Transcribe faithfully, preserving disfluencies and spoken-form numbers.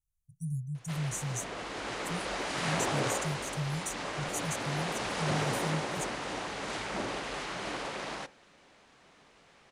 other devices.